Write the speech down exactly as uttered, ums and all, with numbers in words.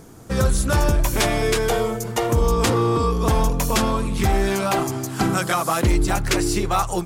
Говорить я красиво умею.